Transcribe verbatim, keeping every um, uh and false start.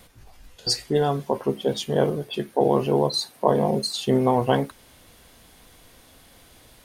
"Przez chwilę poczucie śmierci położyło swoją zimną rękę